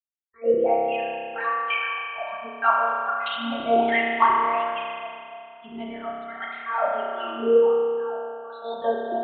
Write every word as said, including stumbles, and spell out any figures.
Maybe I can't wrap it or it's not really functioning the way I'm wondering. Even if it's like how do you hold those